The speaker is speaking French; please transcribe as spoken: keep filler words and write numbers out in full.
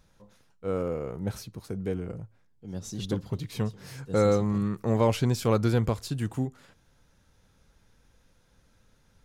Euh, merci pour cette belle, euh, merci, cette je belle production. Euh, on va enchaîner sur la deuxième partie du coup.